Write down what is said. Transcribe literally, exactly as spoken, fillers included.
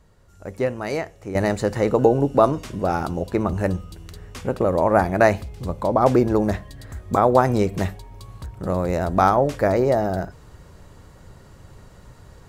Ở trên máy á, thì anh em sẽ thấy có bốn nút bấm và một cái màn hình rất là rõ ràng ở đây, và có báo pin luôn nè, báo quá nhiệt nè, rồi báo cái